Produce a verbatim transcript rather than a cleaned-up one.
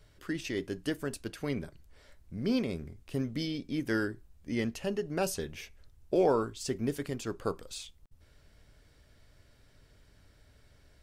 appreciate the difference between them. Meaning can be either the intended message or significance or purpose.